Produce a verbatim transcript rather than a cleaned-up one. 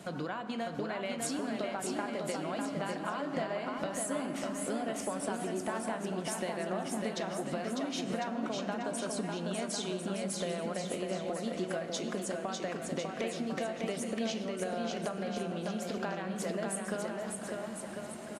durabilă, unele țin în totalitate de noi, dar altele sunt în responsabilitatea ministerelor, deci a guvernului, și vreau încă o dată să subliniez, și nu este o referire politică, ci cât se poate de tehnică, de sprijinul doamnei prim-ministru, care a înțeles că